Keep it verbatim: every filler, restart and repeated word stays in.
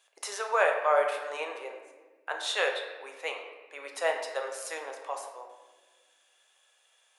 It is a word borrowed from the Indians, and should, we think, be returned to them as soon as possible.